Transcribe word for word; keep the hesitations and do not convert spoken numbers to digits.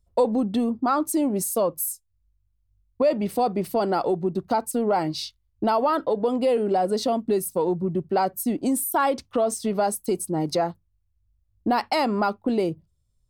Obudu Mountain Resort, wey before before na Obudu Cattle Ranch, na one ogbonge relaxation place for Obudu Plateau inside Cross River State, Naija. Na M. Makule,